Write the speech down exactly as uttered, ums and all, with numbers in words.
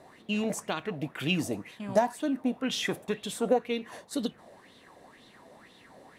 yield started decreasing. That's when people shifted to sugarcane. So the